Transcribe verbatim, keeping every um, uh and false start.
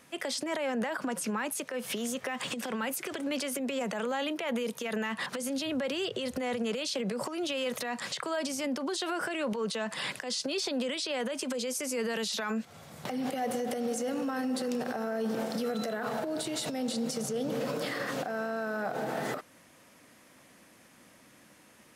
Кашны райондах математика, физика, информатика предметчесен беядарла олимпиада иртерна. Вазенжень бари иртна эрнере шербю хулинже иртра. Школа дизен тубышева харю болжа. Кашны шендиры жаяда типажесіз йодарышрам. Олимпиада данизем манжын евардарах получиш, менжин тизень.